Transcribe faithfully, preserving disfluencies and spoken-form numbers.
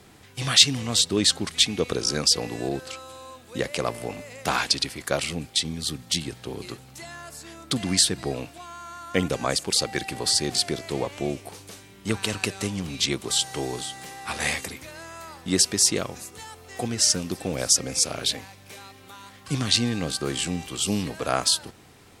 Imagino nós dois curtindo a presença um do outro e aquela vontade de ficar juntinhos o dia todo. Tudo isso é bom, ainda mais por saber que você despertou há pouco e eu quero que tenha um dia gostoso, alegre e especial, começando com essa mensagem. Imagine nós dois juntos, um no braço do